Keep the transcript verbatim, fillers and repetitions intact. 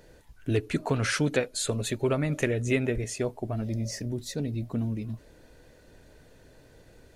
Le più conosciute sono sicuramente le aziende che si occupano di distribuzione di Gnu/Linux.